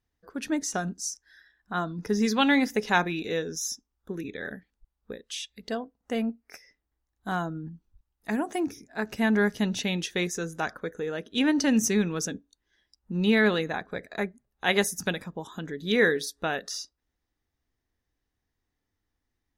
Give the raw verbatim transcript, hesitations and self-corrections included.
which makes sense. Um, because he's wondering if the cabbie is Bleeder, which I don't think, um, I don't think a Kandra can change faces that quickly. Like, even Tinsoon wasn't nearly that quick. I, I guess it's been a couple hundred years, but